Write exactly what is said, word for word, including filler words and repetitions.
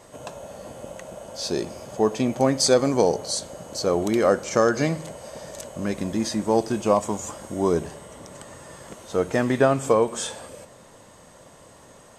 Let's see, fourteen point seven volts. So we are charging, we're making D C voltage off of wood. So it can be done, folks.